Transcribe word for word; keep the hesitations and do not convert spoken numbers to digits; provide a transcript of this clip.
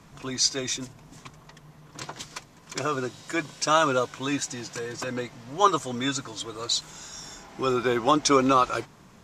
police station. We're having a good time with our police these days. They make wonderful musicals with us, whether they want to or not. I